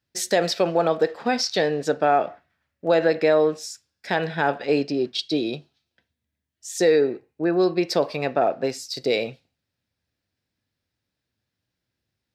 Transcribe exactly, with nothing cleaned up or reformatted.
stems from one of the questions about whether girls can have A D H D. So we will be talking about this today.